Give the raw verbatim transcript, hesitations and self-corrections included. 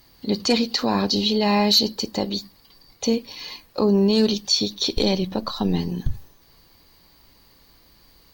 Le territoire du village était habité au Néolithique et à l'époque romaine.